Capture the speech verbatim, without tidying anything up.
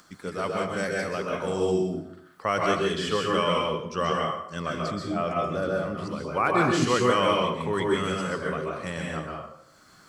because I went back to like an old project that Short Dog dropped in like two thousand eleven. I'm just like, why didn't Short Dog and Corey Guns ever like pan out?